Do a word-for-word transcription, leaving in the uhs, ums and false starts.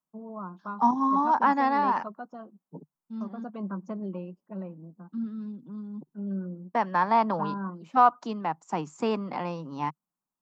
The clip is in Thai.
คั่วเปล่า? อ๋อ แต่ถ้าเป็อน ันเนสั้่นนเ่ะ ล็กเขาก็จะ อืเขาก็จะอ เป็นตำเส้นเล็ก อะไรอย่างงี้เปล่า? อืม ๆ อืม ๆ แบบนั้นแหละ หนู ใช่ ชอบกินแบบใส่เส้น อะไรอย่างเงี้ย